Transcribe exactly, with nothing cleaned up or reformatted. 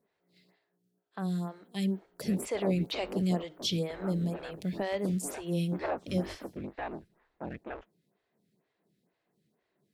Um, I'm considering checking out a gym in my neighborhood and seeing if